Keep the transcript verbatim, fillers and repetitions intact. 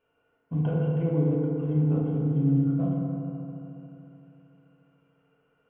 Он также требует закапитализации выделенных средств.